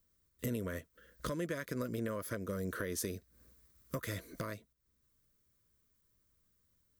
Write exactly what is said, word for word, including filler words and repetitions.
Anyway, call me back and let me know if I'm going crazy. Okay, bye.